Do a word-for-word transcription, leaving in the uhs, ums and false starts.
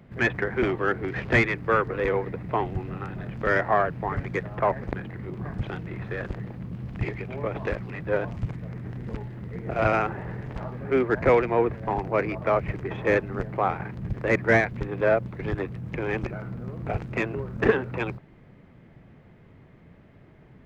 Mister Hoover, who stated verbally over the phone, and it's very hard for him to get to talk with Mister Hoover on Sunday, he said. He gets fussed at when he does. Uh, Hoover told him over the phone what he thought should be said in reply. They drafted it up, presented it to him at about ten, ten o'clock.